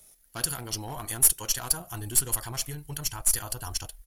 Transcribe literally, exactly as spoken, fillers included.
Weitere Engagement am Ernst-Deutsch-Theater, an den Düsseldorfer Kammerspielen und am Staatstheater Darmstadt.